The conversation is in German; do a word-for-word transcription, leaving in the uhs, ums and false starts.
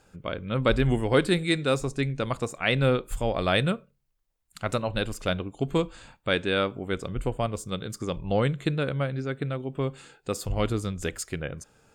Bei, ne? Bei dem, wo wir heute hingehen, da ist das Ding, da macht das eine Frau alleine. Hat dann auch eine etwas kleinere Gruppe. Bei der, wo wir jetzt am Mittwoch waren, das sind dann insgesamt neun Kinder immer in dieser Kindergruppe. Das von heute sind sechs Kinder insgesamt.